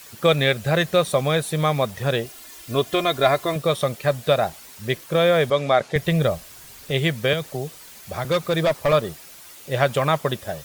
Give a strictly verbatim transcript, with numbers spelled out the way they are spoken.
ଏକ ନିର୍ଦ୍ଧାରିତ ସମୟ ସୀମା ମଧ୍ୟରେ ନୂତନ ଗ୍ରାହକଙ୍କ ସଂଖ୍ୟା ଦ୍ୱାରା ବିକ୍ରୟ ଏବଂ ମାର୍କେଟିଂର ଏହି ବ୍ୟୟକୁ ଭାଗ କରିବା ଫଳରେ ଏହା ଜଣାପଡ଼ିଥାଏ ।